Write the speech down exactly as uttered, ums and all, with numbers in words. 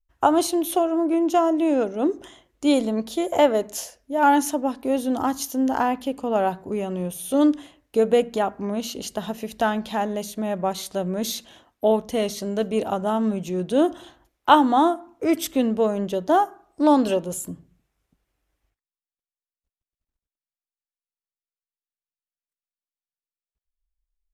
Ama şimdi sorumu güncelliyorum. Diyelim ki evet, yarın sabah gözünü açtığında erkek olarak uyanıyorsun. Göbek yapmış, işte hafiften kelleşmeye başlamış, orta yaşında bir adam vücudu. Ama üç gün boyunca da Londra'dasın.